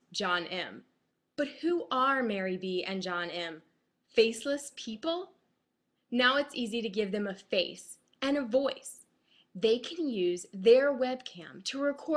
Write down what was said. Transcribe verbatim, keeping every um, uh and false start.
John M. But who are Mary B. and John M.? Faceless people? Now it's easy to give them a face and a voice. They can use their webcam to record